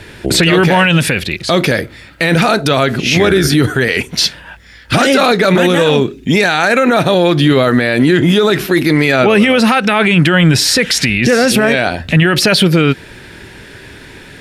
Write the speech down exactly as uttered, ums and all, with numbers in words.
So you okay. were born in the fifties. Okay. And Hot Dog, sure. what is your age? Hot right, Dog, I'm right a little, now. yeah, I don't know how old you are, man. You, you're like freaking me out. Well, he was hot dogging during the sixties. Yeah, that's right. Yeah. And you're obsessed with the